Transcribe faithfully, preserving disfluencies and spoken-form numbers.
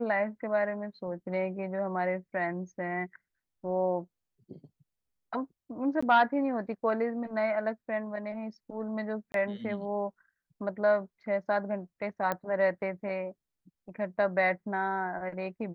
Life के बारे में सोच रहे हैं कि जो हमारे फ्रेंड्स हैं वो अब उनसे बात ही नहीं होती। कॉलेज में नए अलग फ्रेंड बने हैं, स्कूल में जो फ्रेंड थे हम्म। वो मतलब छह सात घंटे साथ में रहते थे, इकट्ठा बैठना और एक ही